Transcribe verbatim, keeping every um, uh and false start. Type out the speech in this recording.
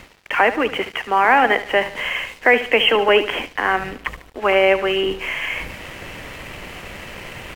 October, which is tomorrow, and it's a very special week um, where we